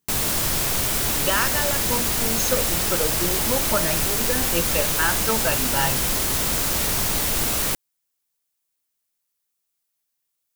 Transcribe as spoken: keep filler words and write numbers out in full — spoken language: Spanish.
Gaga la compuso y produjo con ayuda de Fernando Garibaldi.